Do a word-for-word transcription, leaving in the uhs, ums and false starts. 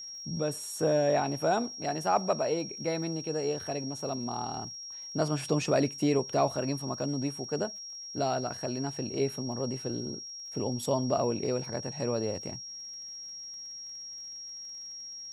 بس آه، يعني فاهم، يعني ساعات ببقى ايه جاي مني كده ايه خارج مثلا مع ناس ما شفتهمش بقالي كتير وبتاع، وخارجين في مكان نضيف وكده. لا لا، خلينا في الايه في المره دي في ال... في القمصان بقى والايه والحاجات الحلوه ديت يعني.